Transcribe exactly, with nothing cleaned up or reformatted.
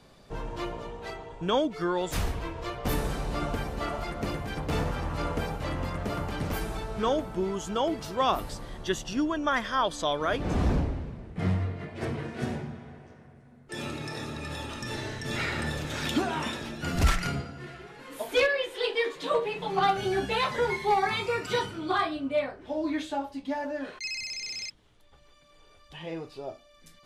No, girls. No booze, no drugs. Just you in my house, all right? Seriously, there's two people lying in your bathroom floor and they're just lying there. Pull yourself together. Hey, what's up?